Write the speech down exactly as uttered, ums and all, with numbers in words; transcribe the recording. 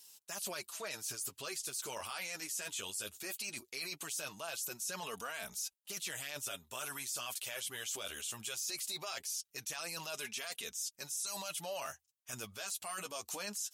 That's why Quince is the place to score high-end essentials at fifty to eighty percent less than similar brands. Get your hands on buttery soft cashmere sweaters from just sixty bucks, Italian leather jackets, and so much more. And the best part about Quince,